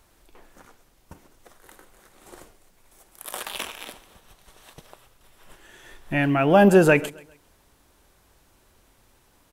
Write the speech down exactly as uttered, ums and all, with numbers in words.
And my lenses, I